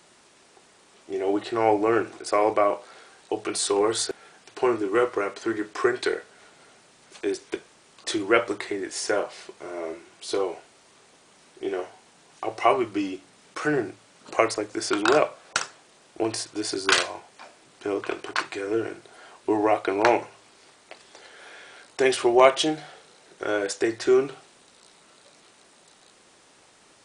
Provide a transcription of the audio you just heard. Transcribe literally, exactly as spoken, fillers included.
You know, we can all learn. It's all about open source. The point of the RepRap three D printer is the, to replicate itself. Um, so, you know, I'll probably be printing parts like this as well once this is all built and put together and we're rock and rolling. Thanks for watching. Uh, stay tuned.